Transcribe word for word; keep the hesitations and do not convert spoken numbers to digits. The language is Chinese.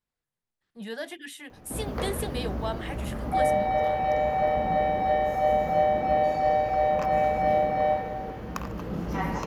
你觉得这个是性跟性别有关吗？还只是跟个性有关？